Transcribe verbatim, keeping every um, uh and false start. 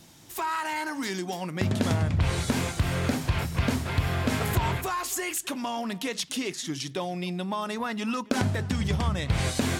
Fight and I really wanna make you mine. Four, five, six, come on and get your kicks, cause you don't need no money when you look like that, do you, honey?